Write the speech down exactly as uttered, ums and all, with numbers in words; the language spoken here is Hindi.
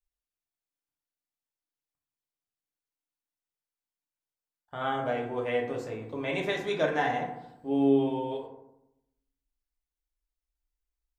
हाँ भाई वो है तो सही, तो मैनिफेस्ट भी करना है वो।